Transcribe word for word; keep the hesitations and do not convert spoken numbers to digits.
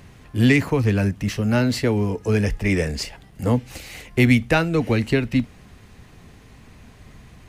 lejos de la altisonancia o, o de la estridencia, ¿no? Evitando cualquier tipo